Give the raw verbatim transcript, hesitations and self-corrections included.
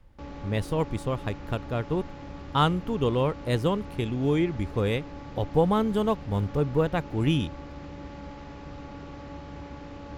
মেচৰ পিছৰ সাক্ষাৎকাৰটোত আনটো দলৰ এজন খেলুৱৈৰ বিষয়ে অপমানজনক মন্তব্য এটা কৰি